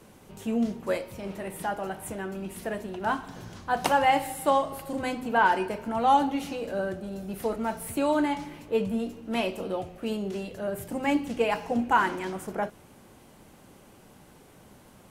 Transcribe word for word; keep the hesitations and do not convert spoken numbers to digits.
chiunque sia interessato all'azione amministrativa attraverso strumenti vari, tecnologici, eh, di, di formazione e di metodo, quindi eh, strumenti che accompagnano soprattutto